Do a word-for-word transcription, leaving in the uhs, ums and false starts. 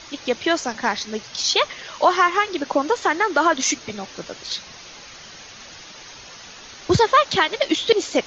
yapıyorsan karşındaki kişiye, o herhangi bir konuda senden daha düşük bir noktadadır. Bu sefer kendini üstün hisset.